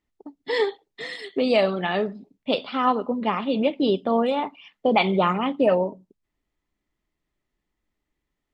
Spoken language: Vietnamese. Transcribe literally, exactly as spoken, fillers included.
Bây giờ mà nói thể thao với con gái thì biết gì, tôi á tôi đánh giá kiểu